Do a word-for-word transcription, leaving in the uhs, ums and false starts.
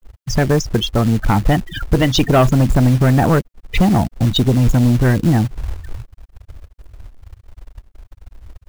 service, which they'll need content. But then she could also make something for a network channel, and she could make something for, you know,